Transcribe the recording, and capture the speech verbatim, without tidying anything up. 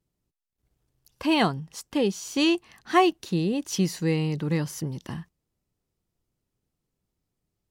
태연, 스테이시, 하이키, 지수의 노래였습니다.